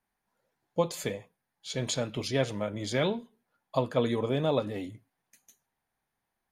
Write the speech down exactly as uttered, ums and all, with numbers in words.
Pot fer, sense entusiasme ni zel, el que li ordena la llei.